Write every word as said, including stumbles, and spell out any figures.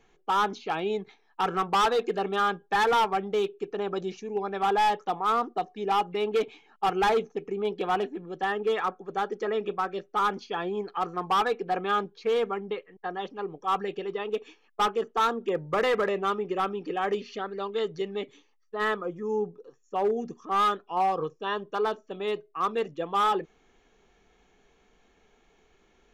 पान शाहीन और जिम्बाब्वे के दरमियान पहला वनडे कितने बजे शुरू होने वाला है, तमाम तफसीलात देंगे और लाइव स्ट्रीमिंग के हवाले से भी बताएंगे। आपको बताते चलें कि पाकिस्तान शाहीन और जिम्बाब्वे के दरमियान छह वनडे इंटरनेशनल मुकाबले खेले जाएंगे। पाकिस्तान के बड़े बड़े नामी गिरामी खिलाड़ी शामिल होंगे, जिनमें सैम अयूब, सऊद खान और हुसैन तलत समेत आमिर जमाल